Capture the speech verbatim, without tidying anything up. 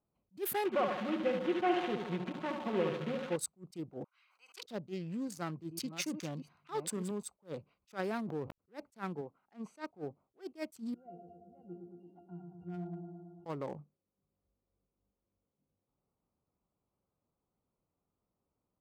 Different box wey get different shape with different colors dey for school table. The teacher dey use am dey teach children how to know square, triangle, rectangle and circle wey get color.